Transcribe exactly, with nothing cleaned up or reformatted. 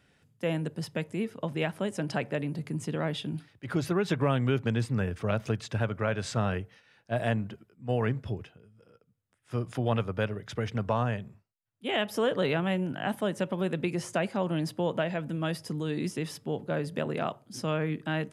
understand the perspective of the athletes and take that into consideration. Because there is a growing movement, isn't there, for athletes to have a greater say and more input, for, for want of a better expression, a buy-in. Yeah, absolutely. I mean, athletes are probably the biggest stakeholder in sport. They have the most to lose if sport goes belly up. So uh,